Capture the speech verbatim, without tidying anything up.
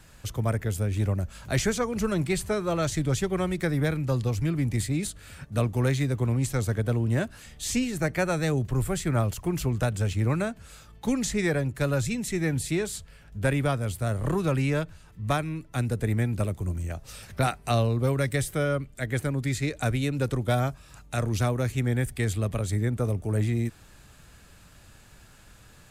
les comarques de Girona. Això segons una enquesta de la situació econòmica d'hivern del dos mil vint-i-sis del Col·legi d'Economistes de Catalunya. sis de cada deu professionals consultats a Girona consideren que les incidències derivades de Rodalia van en detriment de l'economia. Clar, al veure aquesta, aquesta notícia havíem de trucar a Rosaura Jiménez, que és la presidenta del Col·legi